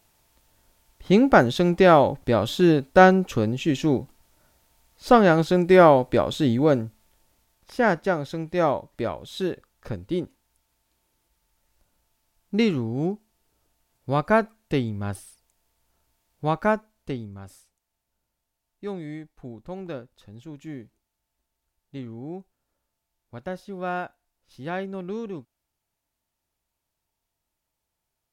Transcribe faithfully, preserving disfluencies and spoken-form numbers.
平板声调表示单纯叙述，上扬声调表示疑问，下降声调表示肯定。例如、わかっています、わかっています，用于普通的陈述句。例如、私は試合のルール